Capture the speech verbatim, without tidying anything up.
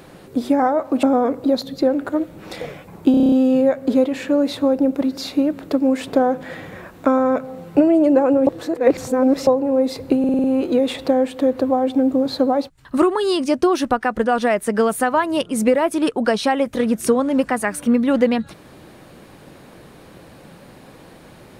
Я, я студентка, и я решила сегодня прийти, потому что ну, мне недавно исполнилось, и я считаю, что это важно голосовать. В Румынии, где тоже пока продолжается голосование, избирателей угощали традиционными казахскими блюдами.